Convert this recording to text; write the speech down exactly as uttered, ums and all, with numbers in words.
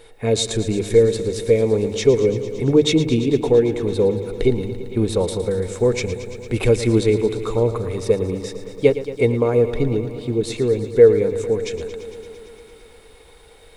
As to the affairs of his family and children, in which indeed, according to his own opinion, he was also very fortunate, because he was able to conquer his enemies, yet in my opinion he was herein very unfortunate.